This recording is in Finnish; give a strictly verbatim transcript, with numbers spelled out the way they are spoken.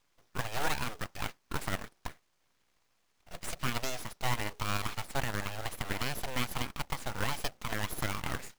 Yksi päivä viisas työnantaja lähti Suravalla julistamaan ensimmäisenä, että suru esittely on seuraus.